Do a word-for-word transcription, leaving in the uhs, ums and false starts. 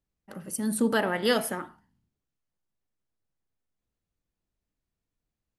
Profesión súper valiosa.